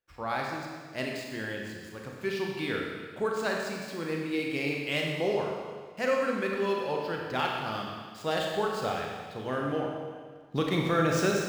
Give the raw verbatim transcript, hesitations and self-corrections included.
prizes, and experiences like official gear, courtside seats to an N B A game, and more. Head over to MichelobUltra.com slash courtside to learn more. Looking for an assist?